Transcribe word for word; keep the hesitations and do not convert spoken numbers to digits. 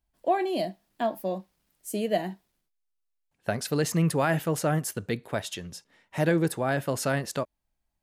or an ear out for. See you there. Thanks for listening to I F L Science The Big Questions. Head over to I F L Science dot com